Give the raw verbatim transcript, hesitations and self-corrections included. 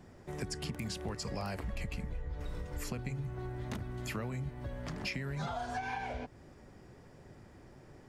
that's keeping sports alive and kicking. Flipping, throwing, cheering.